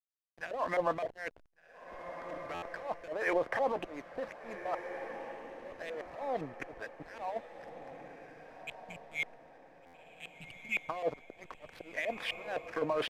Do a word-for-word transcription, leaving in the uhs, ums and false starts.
I don't remember about the cost of it. It was probably fifteen bucks a home visit. Now, bankruptcy and SNAP for most